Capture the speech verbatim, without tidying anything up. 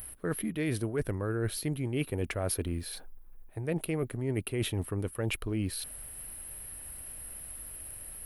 For a few days the Wither murder seemed unique in atrocities, and then came a communication from the French police.